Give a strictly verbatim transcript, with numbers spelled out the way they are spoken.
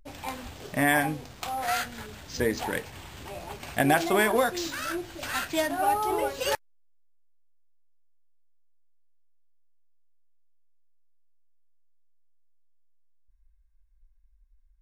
and stays straight. And that's the way it works.